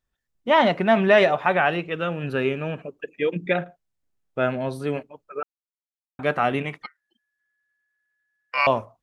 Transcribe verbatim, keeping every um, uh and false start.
يعني كأنها ملاية او حاجة عليه كده، ونزينه ونحط فيونكة. فاهم قصدي؟ ونحط بقى حاجات عليه نكتب. اه.